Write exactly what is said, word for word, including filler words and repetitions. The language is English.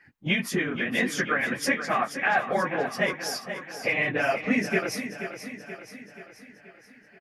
YouTube and Instagram and TikTok at Orbital Takes. And uh, please give us.